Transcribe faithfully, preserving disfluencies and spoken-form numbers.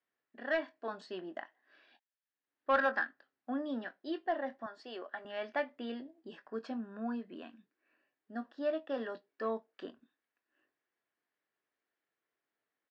responsividad. Por lo tanto, un niño hiperresponsivo a nivel táctil, y escuchen muy bien, no quiere que lo toquen.